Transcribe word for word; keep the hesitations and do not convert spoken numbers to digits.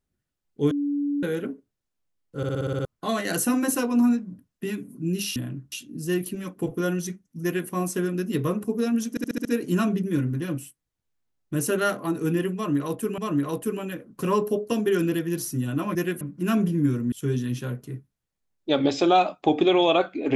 O yüzden severim. Ee, ama ya sen mesela bana hani bir niş yani zevkim yok popüler müzikleri falan seviyorum dedi ya. Ben popüler müzikleri inan bilmiyorum biliyor musun? Mesela hani önerim var mı? Atıyorum var mı? Atıyorum hani Kral Pop'tan bile önerebilirsin yani ama inan bilmiyorum söyleyeceğin şarkıyı. Ya mesela popüler olarak